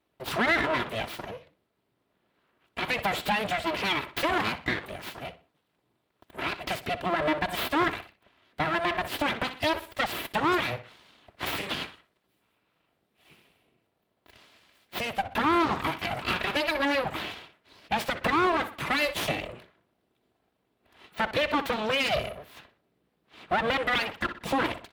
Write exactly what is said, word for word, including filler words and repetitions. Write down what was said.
It's not different. I think there's dangers inherent to it not different. Right? Because people remember the story. They remember the story. But if the story... See, the goal, I think it really is the goal of preaching for people to live remembering a point,